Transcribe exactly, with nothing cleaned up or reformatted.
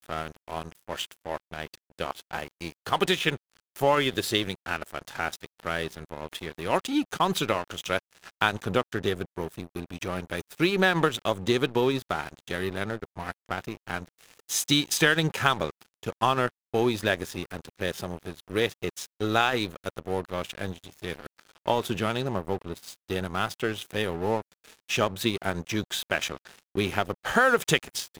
found on first fortnight dot I E. Competition for you this evening and a fantastic prize involved here. The R T E Concert Orchestra and conductor David Brophy will be joined by three members of David Bowie's band, Jerry Leonard, Mark Platty and Steve Sterling Campbell, to honour Bowie's legacy and to play some of his great hits live at the Bord Gáis Energy Theatre. Also joining them are vocalists Dana Masters, Faye O'Rourke, Shubsy and Duke Special. We have a pair of tickets to